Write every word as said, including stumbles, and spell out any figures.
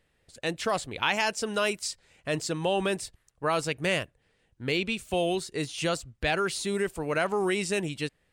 And trust me, I had some nights and some moments where I was like, man, maybe Foles is just better suited for whatever reason. He just